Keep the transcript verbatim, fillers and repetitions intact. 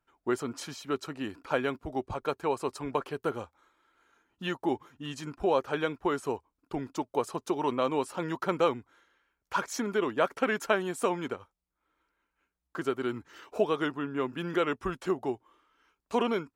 외선 칠십여 척이 달량포구 바깥에 와서 정박했다가 이윽고 이진포와 달량포에서 동쪽과 서쪽으로 나누어 상륙한 다음 닥치는 대로 약탈을 자행했사옵니다. 그자들은 호각을 불며 민가를 불태우고 더러는